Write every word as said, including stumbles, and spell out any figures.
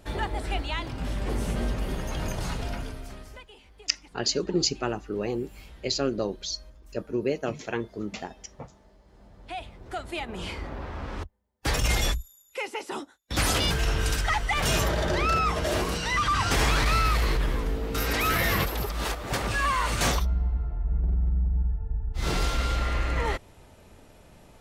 Lo haces genial. El seu principal afluent és el Doubs, que prové del Franc-Comtat. Eh, confía en mí. ¿Qué es eso?